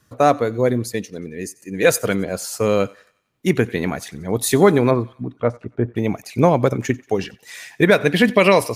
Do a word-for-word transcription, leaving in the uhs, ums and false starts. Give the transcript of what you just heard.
стартапы, говорим с венчурными инвесторами, с и предпринимателями. Вот сегодня у нас будет как раз таки предприниматель, но об этом чуть позже. Ребят, напишите, пожалуйста,